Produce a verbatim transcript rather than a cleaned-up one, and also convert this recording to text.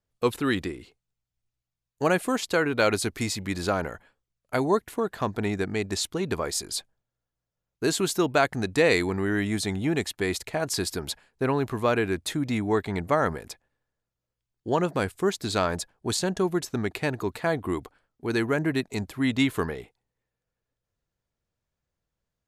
of three D. When I first started out as a P C B designer, I worked for a company that made display devices. This was still back in the day when we were using Unix-based C A D systems that only provided a two D working environment. One of my first designs was sent over to the Mechanical C A D group, where they rendered it in three D for me.